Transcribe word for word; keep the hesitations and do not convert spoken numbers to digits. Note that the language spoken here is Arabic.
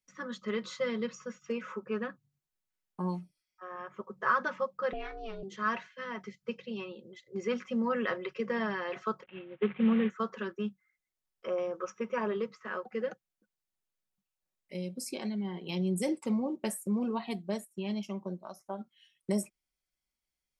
لسه ما اشتريتش لبس الصيف وكده. اه. آه، فكنت قاعدة أفكر يعني يعني مش عارفة تفتكري يعني مش نزلتي مول قبل كده الفترة يعني نزلتي مول الفترة دي؟ آه، بصيتي على لبس أو كده؟ آه، بصي انا ما يعني نزلت مول، بس مول واحد بس، يعني عشان كنت اصلا نازله